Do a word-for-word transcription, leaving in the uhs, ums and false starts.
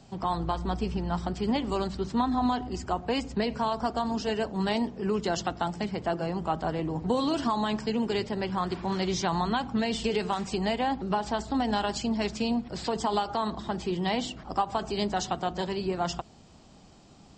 Կան բազմաթիվ հիմնախնդիրներ, որոնց լուծման համար իսկապես մեր քաղաքական ուժերը ունեն լուրջ աշխատանքներ հետագայում կատարելու։ Բոլոր համայնքներում գրեթե մեր հանդիպումների ժամանակ մեր երևանցիները բացահայտում են առաջին հերթին սոցիալական խնդիրներ, կապված իրենց աշխատատեղերի եւ աշխատանքի